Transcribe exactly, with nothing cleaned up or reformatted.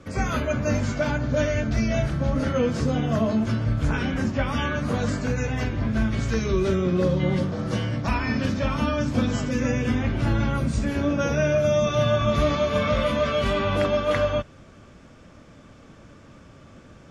When they start playing the Esmeralda song, time is gone and busted and I'm still alone. Time is gone and busted and I'm still alone.